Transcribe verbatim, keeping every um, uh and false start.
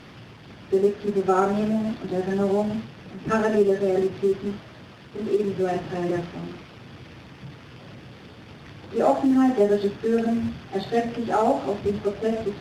Selektive Wahrnehmung und Erinnerung und parallele Realitäten sind ebenso ein Teil davon. Die Offenheit der Regisseurin erstreckt sich auch auf den Prozess des